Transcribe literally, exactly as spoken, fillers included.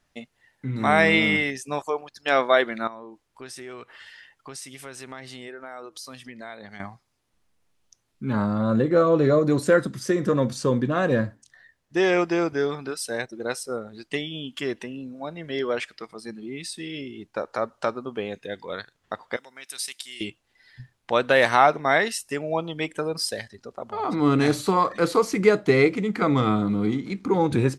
Não. Mas não foi muito minha vibe, não. Eu consegui, eu consegui fazer mais dinheiro nas opções binárias mesmo. Ah, legal, legal. Deu certo pra você então na opção binária? Deu, deu, deu, deu certo. Graças a... Já tem, que, tem um ano e meio, eu acho que eu tô fazendo isso e tá, tá, tá dando bem até agora. A qualquer momento eu sei que pode dar errado, mas tem um ano e meio que tá dando certo, então tá bom. Ah, mano, é só, é só seguir a técnica, mano, e, e pronto, e